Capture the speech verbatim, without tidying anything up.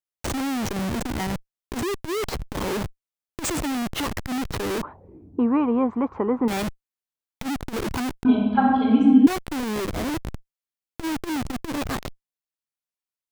Amazing, isn't there? Isn't it beautiful? This is only Jack Little. He really is little, isn't he? Pumpkin, pumpkin, isn't it?